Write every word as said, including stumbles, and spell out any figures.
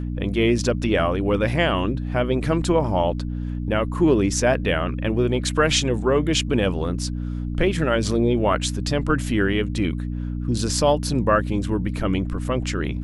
and gazed up the alley where the hound, having come to a halt, now coolly sat down and with an expression of roguish benevolence patronizingly watched the tempered fury of Duke, whose assaults and barkings were becoming perfunctory.